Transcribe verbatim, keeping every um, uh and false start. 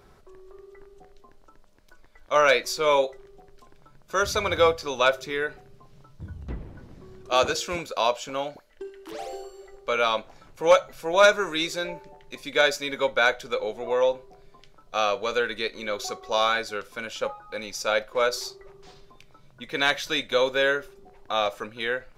Alright, so first I'm going to go to the left here. Uh, this room's optional. But um, for what for whatever reason, if you guys need to go back to the overworld, uh, whether to get, you know, supplies or finish up any side quests, you can actually go there uh, from here.